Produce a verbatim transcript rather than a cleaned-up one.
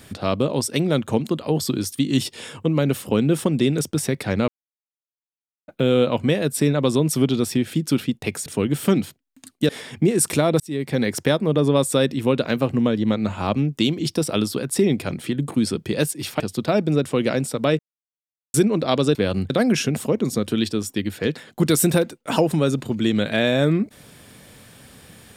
habe, aus England kommt und auch so ist wie ich. Und meine Freunde, von denen ist bisher keiner äh, auch mehr erzählen, aber sonst würde das hier viel zu viel Text. Folge fünf. Ja, mir ist klar, dass ihr keine Experten oder sowas seid. Ich wollte einfach nur mal jemanden haben, dem ich das alles so erzählen kann. Viele Grüße. P S, ich feiere das total, bin seit Folge eins dabei. Sinn und Aber seit werden. Dankeschön, freut uns natürlich, dass es dir gefällt. Gut, das sind halt haufenweise Probleme. Ähm...